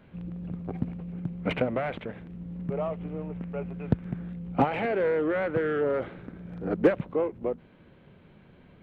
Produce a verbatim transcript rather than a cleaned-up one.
Mister Ambassador. Good afternoon, Mister President. I had a rather uh, difficult but